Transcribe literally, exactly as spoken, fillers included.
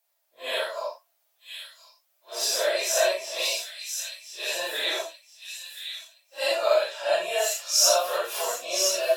Miracle. This is very exciting to me. Isn't it for you? Think about it. Aeneas suffered for nearly a